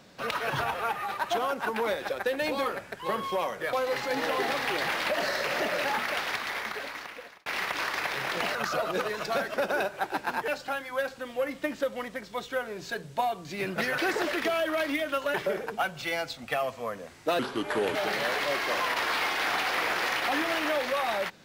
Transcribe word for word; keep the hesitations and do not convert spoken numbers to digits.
John from where, John? They named Florida. him from Florida. Yeah. Why, let's say he's all hungry. himself to the entire country. Last time you asked him what he thinks of when he thinks of Australia, he said Bugsy and beer. This is the guy right here that left. I'm Jance from California. That's the talk. I really know Rod.